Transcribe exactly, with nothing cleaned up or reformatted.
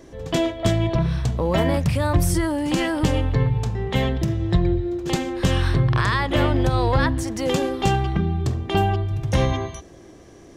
When it comes to you, I don't know what to do.